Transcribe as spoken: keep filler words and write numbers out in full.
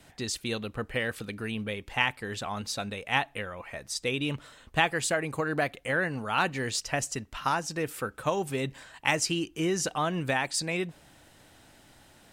Field to prepare for the Green Bay Packers on Sunday at Arrowhead Stadium. Packers starting quarterback Aaron Rodgers tested positive for COVID as he is unvaccinated.